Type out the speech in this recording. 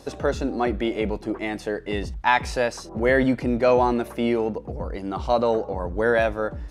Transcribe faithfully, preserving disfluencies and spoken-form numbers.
this person might be able to answer is access, where you can go on the field or in the huddle or wherever.